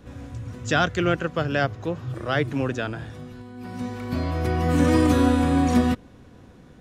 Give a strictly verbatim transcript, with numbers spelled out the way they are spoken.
चार किलोमीटर पहले आपको राइट मुड़ जाना है।